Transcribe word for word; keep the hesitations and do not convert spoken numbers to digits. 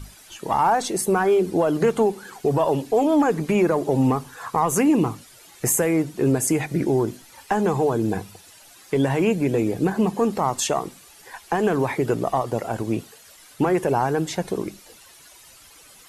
وعاش إسماعيل ووالدته وبقوا أمة كبيرة وأمة عظيمة. السيد المسيح بيقول أنا هو الماء اللي هيجي ليا مهما كنت عطشان، أنا الوحيد اللي أقدر أرويك، مية العالم مش هترويك.